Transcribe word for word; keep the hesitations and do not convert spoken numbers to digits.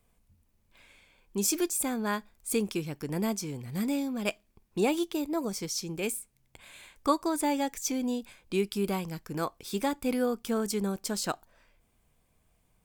西渕さんはせんきゅうひゃくななじゅうななねん生まれ、宮城県のご出身です。高校在学中に琉球大学の比嘉照夫教授の著書